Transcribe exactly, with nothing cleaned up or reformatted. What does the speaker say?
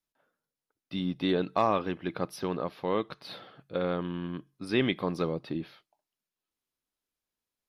Die D N A-Replikation erfolgt ähm, semikonservativ.